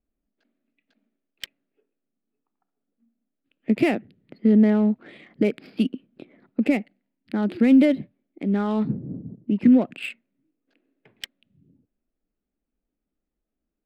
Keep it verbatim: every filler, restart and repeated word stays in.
Okay, so now let's see. Okay, now it's rendered, and now we can watch.